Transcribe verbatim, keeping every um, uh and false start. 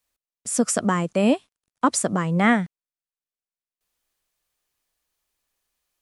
สุขสบายเตออฟสบายหน้า